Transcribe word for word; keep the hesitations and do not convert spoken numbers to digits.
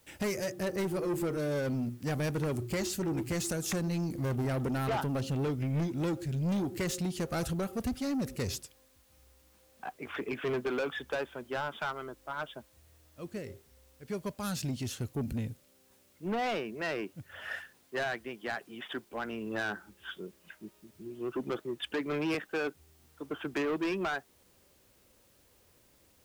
Hey, even over, uh, ja, we hebben het over kerst. We doen een kerstuitzending. We hebben jou benaderd ja. omdat je een leuk, leuk nieuw kerstliedje hebt uitgebracht. Wat heb jij met kerst? Ik vind, ik vind het de leukste tijd van het jaar samen met Pasen. Oké. Okay. Heb je ook al paasliedjes gecomponeerd? Nee, nee. Ja, ik denk, ja, Easter Bunny, ja. Het spreekt nog niet echt uh, tot de verbeelding, maar